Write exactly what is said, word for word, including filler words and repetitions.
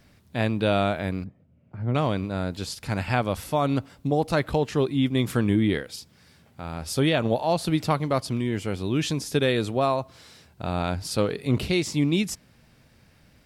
and uh, and I don't know, and uh, just kind of have a fun multicultural evening for New Year's. Uh, so yeah, and we'll also be talking about some New Year's resolutions today as well. Uh, so in case you need